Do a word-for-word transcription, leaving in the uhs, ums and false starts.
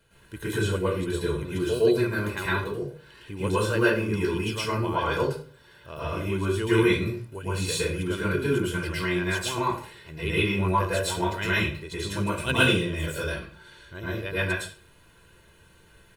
because, because of what he was doing. He was holding them accountable. He wasn't letting the elites run wild. Uh, he was doing what he said he was going to do. He was going to drain that swamp. And they didn't want that swamp drained. There's too much money in there for them. Right? And that's